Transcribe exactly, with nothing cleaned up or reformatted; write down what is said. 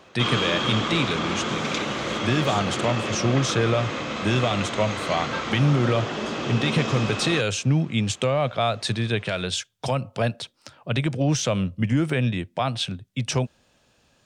Det kan være en del af løsningen. Vedvarende strøm fra solceller, vedvarende strøm fra vindmøller, men det kan konverteres nu i en større grad til det, der kaldes grønt brint, og det kan bruges som miljøvenlig brændsel i tung